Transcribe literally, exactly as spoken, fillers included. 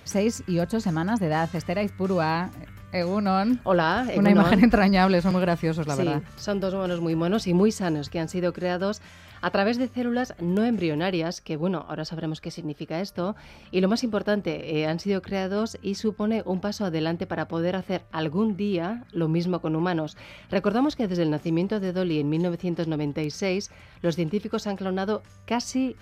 Seis y ocho semanas de edad. Esther Aizpurua, Egunon. Hola, Egunon. Una imagen entrañable, son muy graciosos, la sí, verdad. Son dos monos muy monos y muy sanos que han sido creados a través de células no embrionarias, que bueno, ahora sabremos qué significa esto, y lo más importante, eh, han sido creados y supone un paso adelante para poder hacer algún día lo mismo con humanos. Recordamos que desde el nacimiento de Dolly en mil novecientos noventa y seis, los científicos han clonado casi